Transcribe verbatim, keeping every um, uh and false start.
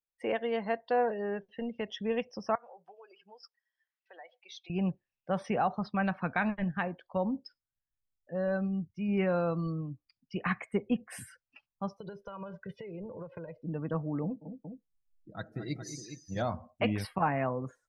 Serie hätte, äh, finde ich jetzt schwierig zu sagen, obwohl ich muss vielleicht gestehen, dass sie auch aus meiner Vergangenheit kommt. Ähm, die, ähm, die Akte X. Hast du das damals gesehen oder vielleicht in der Wiederholung? Die Akte X, ja. X-Files.